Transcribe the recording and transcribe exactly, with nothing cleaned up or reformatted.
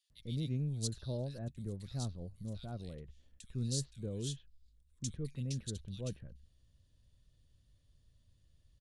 A meeting was called at the Dover Castle, North Adelaide, to enlist those who took an interest in bloodshed.